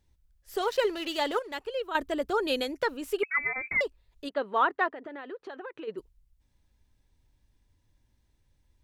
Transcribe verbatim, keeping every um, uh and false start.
Social మీడియాలో నకిలీ వార్తలతో నేనెంత విసిగి ఇక వార్తా కథనాలు చదవట్లేదు.